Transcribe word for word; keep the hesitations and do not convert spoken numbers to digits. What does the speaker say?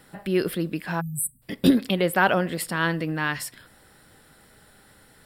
beautifully, because it is that understanding that